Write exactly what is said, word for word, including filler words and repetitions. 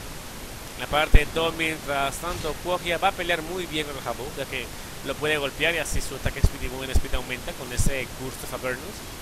la parte dos. Mientras tanto, Quogia va a pelear muy bien con el Jabú, ya que lo puede golpear y así su ataque speed y movement speed aumenta con ese Curse of Avernus.